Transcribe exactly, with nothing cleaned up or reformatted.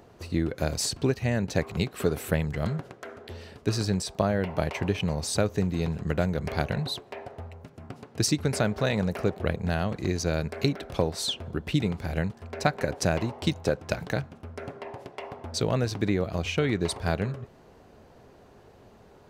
you a split hand technique for the frame drum. This is inspired by traditional South Indian mridangam patterns. The sequence I'm playing in the clip right now is an eight pulse repeating pattern, taka tari kita taka. So on this video I'll show you this pattern.